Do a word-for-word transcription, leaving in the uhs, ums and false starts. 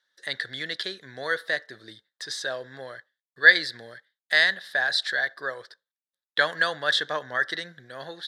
and communicate more effectively to sell more, raise more, and fast-track growth. Don't know much about marketing? No